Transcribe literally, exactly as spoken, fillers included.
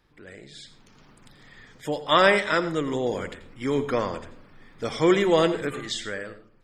blaze. For I am the Lord, your God, the Holy One of Israel,